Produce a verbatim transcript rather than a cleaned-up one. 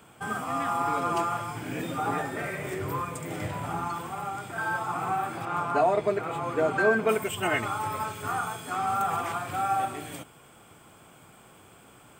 Devarapalli Krishna Devunipalli Krishnaveni